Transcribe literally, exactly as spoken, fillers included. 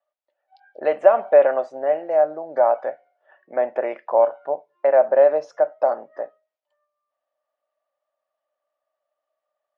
Le zampe erano snelle e allungate, mentre il corpo era breve e scattante.